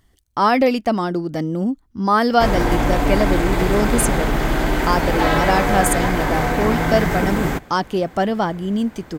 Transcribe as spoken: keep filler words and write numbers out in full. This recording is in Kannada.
ಆಡಳಿತ ಮಾಡುವುದನ್ನು ಮಾಲ್ವಾದಲ್ಲಿದ್ದ ಕೆಲವರು ವಿರೋಧಿಸಿದರು, ಆದರೆ ಮರಾಠಾ ಸೈನ್ಯದ ಹೋಳ್ಕರ್ ಬಣವು ಆಕೆಯ ಪರವಾಗಿ ನಿಂತಿತು.